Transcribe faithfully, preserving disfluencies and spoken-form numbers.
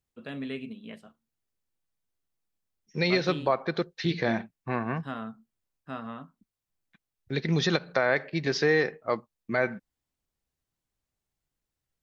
होता है, मिलेगी नहीं ऐसा। नहीं, ये बाकी सब बातें तो ठीक है। हाँ हाँ। हाँ हाँ हाँ लेकिन मुझे लगता है कि जैसे अब मैं